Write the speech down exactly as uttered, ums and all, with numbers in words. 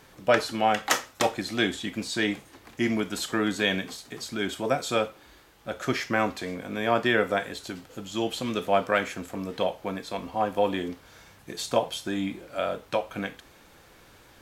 the base of my block is loose. You can see even with the screws in, it's it's loose. Well, that's a, a cush mounting, and the idea of that is to absorb some of the vibration from the dock when it's on high volume. It stops the uh, dock connect.